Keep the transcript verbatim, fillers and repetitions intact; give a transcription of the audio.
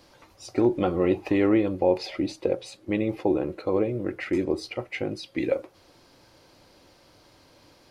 Skilled memory theory involves three steps: meaningful encoding, retrieval structure, and speedup.